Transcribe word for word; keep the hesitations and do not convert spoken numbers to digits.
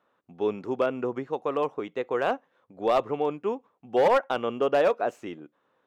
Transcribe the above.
বন্ধু-বান্ধৱীসকলৰ সৈতে কৰা গোৱা ভ্ৰমণটো বৰ আনন্দদায়ক আছিল।